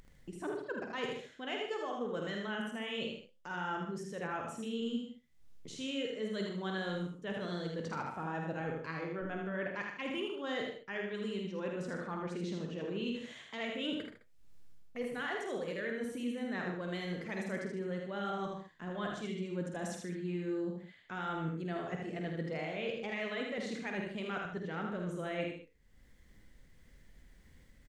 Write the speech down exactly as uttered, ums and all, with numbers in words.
something about, I, when I think of all the women last night um, who stood out to me, she is like one of definitely like the top five that I, I remembered. I, I think what I really enjoyed was her conversation with Joey. And I think it's not until later in the season that women kind of start to be like, well, I want you to do what's best for you, um, you know, at the end of the day. And I like that she kind of came out the jump and was like,